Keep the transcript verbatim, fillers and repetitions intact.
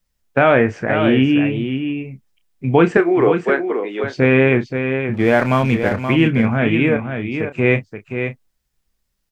¿Sabes? ¿Sabes? Ahí Ahí voy seguro, voy pues, seguro, porque yo pues, porque yo sé, sé, yo he armado mi yo he armado mi perfil, mi hoja de perfil, mi vida, hoja de y sé vida, que sé que